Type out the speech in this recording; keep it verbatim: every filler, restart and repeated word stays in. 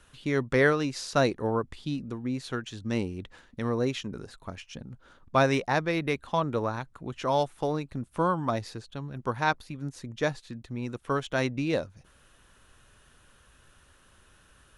here barely cite or repeat the researches made in relation to this question by the Abbé de Condillac, which all fully confirm my system and perhaps even suggested to me the first idea of it.